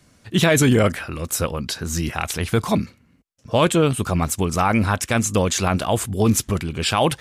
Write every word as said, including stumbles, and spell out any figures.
Ich heiße Jörg Lotze und Sie herzlich willkommen. Heute, so kann man es wohl sagen, hat ganz Deutschland auf Brunsbüttel geschaut.